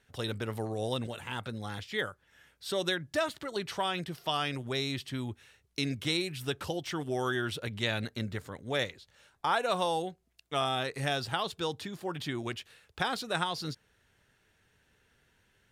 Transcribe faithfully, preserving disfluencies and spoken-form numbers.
played a bit of a role in what happened last year. So they're desperately trying to find ways to engage the culture warriors again in different ways. Idaho uh, has House Bill two forty-two, which passed in the House and